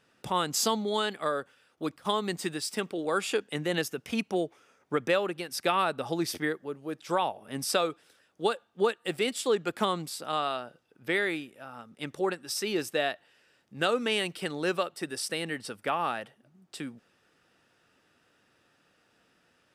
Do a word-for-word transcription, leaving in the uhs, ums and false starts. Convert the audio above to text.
upon someone or would come into this temple worship, and then as the people rebelled against God, the Holy Spirit would withdraw. And so what, what eventually becomes uh, very um, important to see is that no man can live up to the standards of God to